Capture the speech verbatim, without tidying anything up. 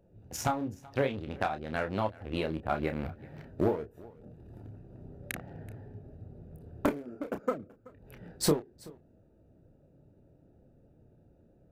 sound strange in Italian, are not real Italian words. So